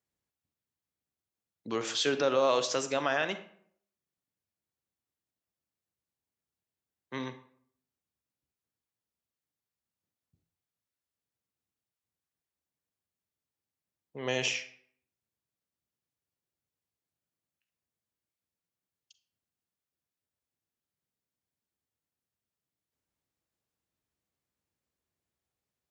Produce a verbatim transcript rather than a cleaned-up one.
بروفيسور ده اللي هو استاذ جامعه يعني؟ امم ماشي.